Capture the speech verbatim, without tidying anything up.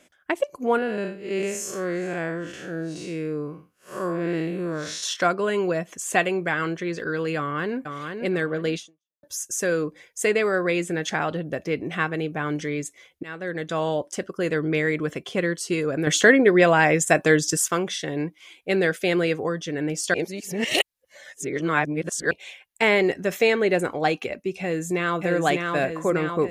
I think one of the things you are struggling with setting boundaries early on, on in their relationships. So say they were raised in a childhood that didn't have any boundaries. Now they're an adult. Typically they're married with a kid or two, and they're starting to realize that there's dysfunction in their family of origin, and they start and the family doesn't like it because now they're like now the quote unquote